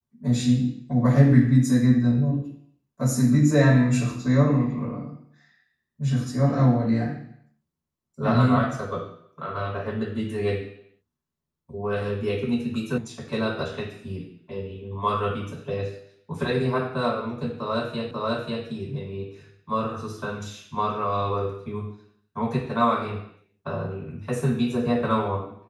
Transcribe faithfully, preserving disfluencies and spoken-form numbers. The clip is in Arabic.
ماشي، وبحب البيتزا جدا برضه، بس البيتزا يعني مش اختيار مش اختيار أول يعني. لا انا يعني عكسك بقى، انا بحب البيتزا جدا، وبيعجبني في البيتزا تشكلها باشكال كتير، يعني مره بيتزا فراخ، والفراخ دي حتى ممكن تغير فيها كتير يعني، مره صوص رانش، مره باربيكيو، ممكن تنوع جامد. فبحس البيتزا فيها تنوع.